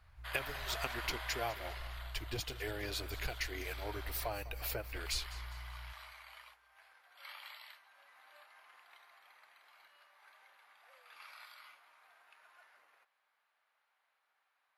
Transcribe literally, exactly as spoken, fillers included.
Evans undertook travel to distant areas of the country in order to find offenders.